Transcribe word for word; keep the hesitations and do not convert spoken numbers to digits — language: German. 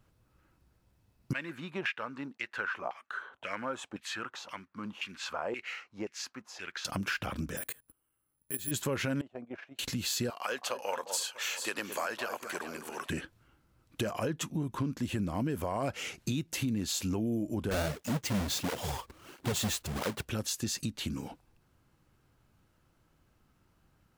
Meine Wiege stand in Etterschlag, damals Bezirksamt München zwei, jetzt Bezirksamt Starnberg. Es ist wahrscheinlich ein geschichtlich sehr alter Ort, der dem Walde abgerungen wurde. Der alturkundliche Name war Etinisloh oder Etinisloch. Das ist Waldplatz des Etino.